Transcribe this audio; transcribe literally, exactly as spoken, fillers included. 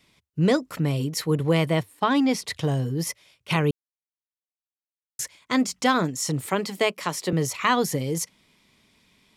Milkmaids would wear their finest clothes, carry and dance in front of their customers' houses